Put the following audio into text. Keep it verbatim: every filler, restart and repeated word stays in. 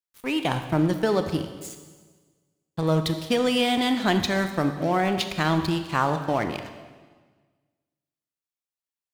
Frida from the Philippines. Hello to Killian and Hunter from Orange County, California.